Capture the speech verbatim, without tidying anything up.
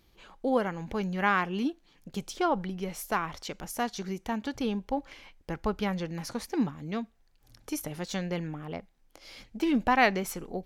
ora non puoi ignorarli, che ti obblighi a starci, a passarci così tanto tempo per poi piangere nascosto in bagno, ti stai facendo del male. Devi imparare ad essere